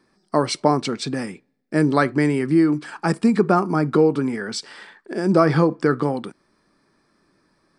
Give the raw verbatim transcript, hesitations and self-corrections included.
our sponsor today. And like many of you, I think about my golden years, and I hope they're golden.